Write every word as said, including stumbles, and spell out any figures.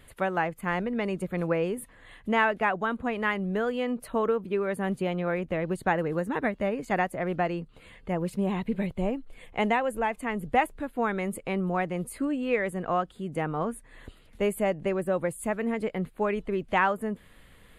for Lifetime in many different ways. Now, it got one point nine million total viewers on January third, which, by the way, was my birthday. Shout out to everybody that wished me a happy birthday. And that was Lifetime's best performance in more than two years in all key demos. They said there was over seven hundred forty-three thousand